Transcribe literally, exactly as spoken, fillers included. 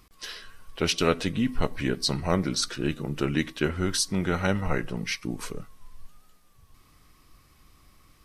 Das Strategiepapier zum Handelskrieg unterliegt der höchsten Geheimhaltungsstufe.